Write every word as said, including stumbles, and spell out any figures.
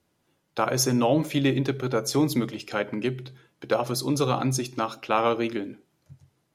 Da es enorm viele Interpretationsmöglichkeiten gibt, bedarf es unserer Ansicht nach klarer Regeln.